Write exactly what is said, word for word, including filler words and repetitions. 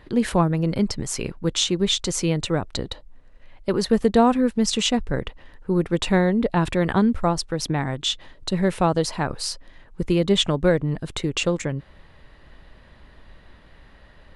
forming an intimacy which she wished to see interrupted. It was with the daughter of Mister Shepherd, who had returned after an unprosperous marriage to her father's house, with the additional burden of two children.